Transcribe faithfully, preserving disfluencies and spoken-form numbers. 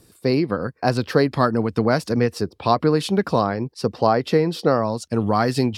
favor as a trade partner with the West amidst its population decline, supply chain snarls, and rising